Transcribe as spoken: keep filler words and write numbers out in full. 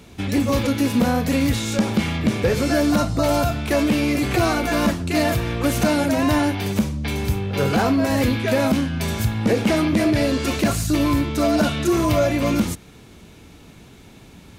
Il volto ti smagrisce, il peso della bocca mi ricorda che questa non è l'America, è il cambiamento che ha assunto la tua rivoluzione.